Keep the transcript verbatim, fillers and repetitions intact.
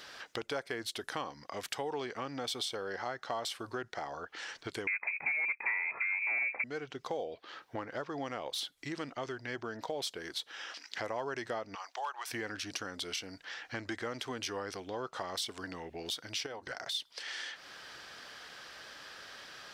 but decades to come of totally unnecessary high costs for grid power that they committed to coal when everyone else, even other neighboring coal states, had already gotten on board with the energy transition and begun to enjoy the lower costs of renewables and shale gas.